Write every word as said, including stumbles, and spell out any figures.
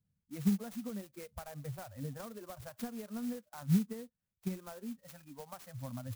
Y es un clásico en el que, para empezar, el entrenador del Barça, Xavi Hernández, admite que el Madrid es el equipo más en forma de